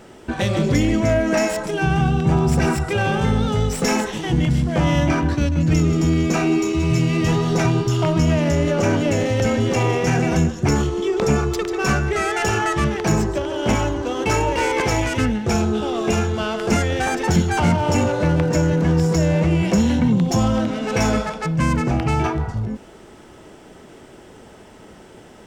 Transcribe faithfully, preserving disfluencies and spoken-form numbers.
And we were as close, as close as any friend could be. Oh yeah, oh yeah, oh yeah. You took my girl, it's gone, gone away. Oh my friend, all I'm gonna say, one love.